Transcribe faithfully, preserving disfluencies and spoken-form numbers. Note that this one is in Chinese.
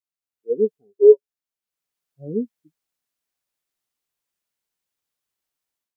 我就想说，哎，